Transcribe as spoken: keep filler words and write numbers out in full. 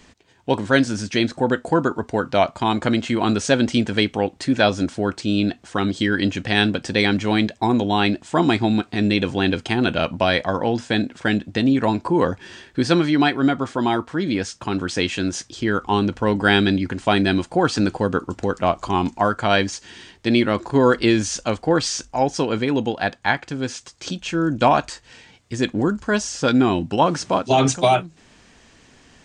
Welcome, friends. This is James Corbett, Corbett Report dot com, coming to you on the seventeenth of April, two thousand fourteen, from here in Japan. But today I'm joined on the line from my home and native land of Canada by our old friend Denis Rancourt, who some of you might remember from our previous conversations here on the program, and you can find them, of course, in the Corbett Report dot com archives. Denis Rancourt is, of course, also available at activist teacher. Is it WordPress? Uh, no, Blogspot. Blogspot.